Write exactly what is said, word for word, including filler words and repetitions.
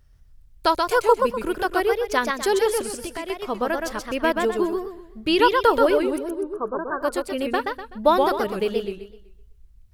ତଥ୍ୟକୁ ବିକୃତ କରି ଚାଞ୍ଚଲ୍ୟ ସୃଷ୍ଟିକାରୀ ଖବର ଛାପିବା ଯୋଗୁଁ ବିରକ୍ତ ହୋଇ ଖବରକାଗଜ କିଣିବା ବନ୍ଦ କରିଦେଲି।